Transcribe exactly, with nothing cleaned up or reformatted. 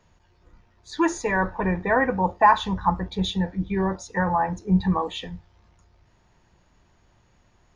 Swissair put a veritable fashion competition of Europe's airlines into motion.